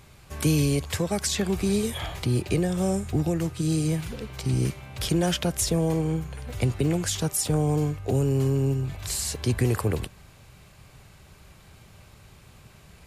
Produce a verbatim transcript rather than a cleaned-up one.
Die Thoraxchirurgie, die innere Urologie, die Kinderstation, Entbindungsstation und die Gynäkologie.